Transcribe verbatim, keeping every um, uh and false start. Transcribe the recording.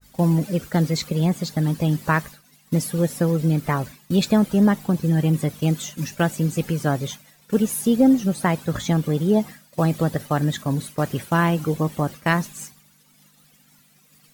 como educamos as crianças também tem impacto na sua saúde mental. E este é um tema a que continuaremos atentos nos próximos episódios. Por isso, siga-nos no site do Região de Leiria ou em plataformas como Spotify, Google Podcasts